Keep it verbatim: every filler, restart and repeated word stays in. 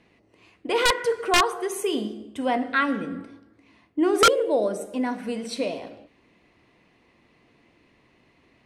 They had to cross the sea to an island. Nuzin was in a wheelchair.